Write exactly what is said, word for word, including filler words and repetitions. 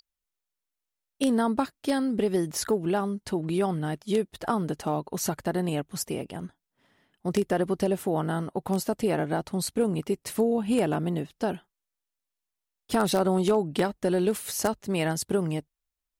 Innan backen bredvid skolan tog Jonna ett djupt andetag och saktade ner på stegen. Hon tittade på telefonen och konstaterade att hon sprungit i två hela minuter. Kanske hade hon joggat eller lufsat mer än sprungit.